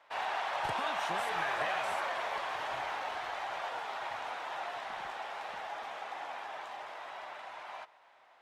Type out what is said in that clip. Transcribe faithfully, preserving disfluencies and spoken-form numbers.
Punch right in the head.